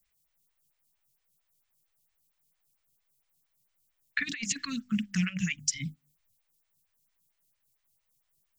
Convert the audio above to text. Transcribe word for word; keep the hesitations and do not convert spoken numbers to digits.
그래도 있을 거 그룹 나름 다 있지.